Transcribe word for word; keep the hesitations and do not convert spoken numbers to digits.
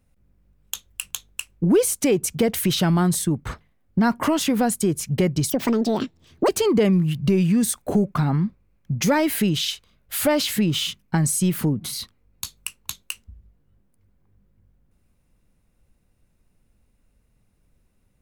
Which state get fisherman soup? Na Cross River State get the soup for Nigeria. Wetin dem dey use cook am? Dry fish, fresh fish and seafoods.